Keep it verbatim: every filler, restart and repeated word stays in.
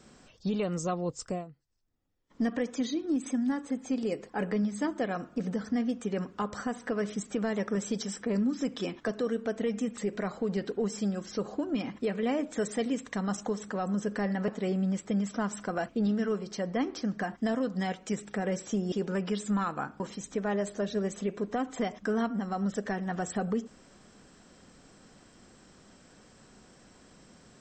Елена Заводская. На протяжении семнадцати лет организатором и вдохновителем Абхазского фестиваля классической музыки, который по традиции проходит осенью в Сухуми, является солистка Московского музыкального театра имени Станиславского и Немировича Данченко, народная артистка России Ибла Гирзмава. У фестиваля сложилась репутация главного музыкального события